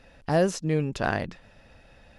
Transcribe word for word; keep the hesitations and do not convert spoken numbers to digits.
as noontide.